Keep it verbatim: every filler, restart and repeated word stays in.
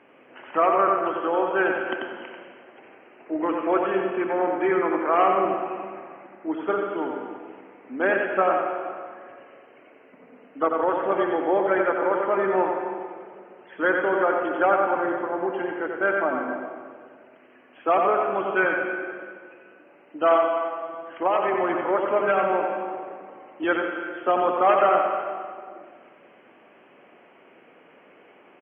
Sabrat smo se ovde u Gospodnjim ovom divnom hramu, u srcu mesta, da proslavimo Boga i da proslavimo svetoga arhiđakona i prvomučenika Stefana. Sabrat smo se da slavimo i proslavljamo, jer samo tada